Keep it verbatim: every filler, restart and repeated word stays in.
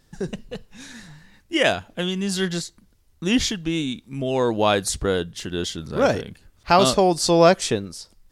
Yeah, I mean, these are just, these should be more widespread traditions, I right. think. Household uh, selections.